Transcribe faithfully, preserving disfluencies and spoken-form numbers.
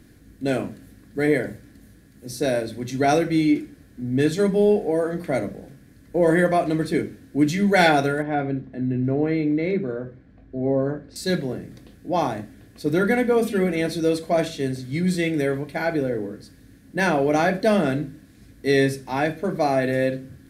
No, right here. It says, would you rather be miserable or incredible? Or here about number two. Would you rather have an, an annoying neighbor or sibling? Why? So they're going to go through and answer those questions using their vocabulary words. Now, what I've done is I've provided